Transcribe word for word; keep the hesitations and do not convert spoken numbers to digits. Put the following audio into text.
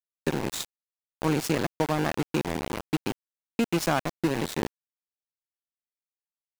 työttömyys oli siellä kovana ytimenä ja piti, piti saada työllisyys.